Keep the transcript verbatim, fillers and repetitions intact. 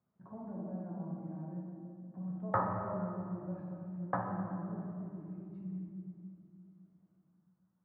Secondo Guerra mondiale portò però alla devastazione di molti edifici di